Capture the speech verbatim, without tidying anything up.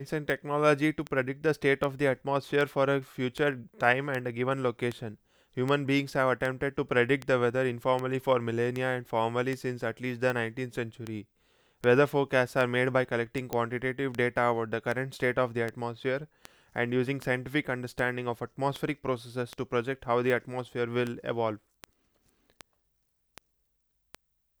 and technology to predict the state of the atmosphere for a future time and a given location. Human beings have attempted to predict the weather informally for millennia and formally since at least the nineteenth century. Weather forecasts are made by collecting quantitative data about the current state of the atmosphere and using scientific understanding of atmospheric processes to project how the atmosphere will evolve.